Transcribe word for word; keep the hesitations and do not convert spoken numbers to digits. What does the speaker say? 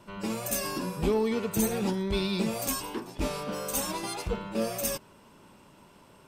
Know you're depending on me.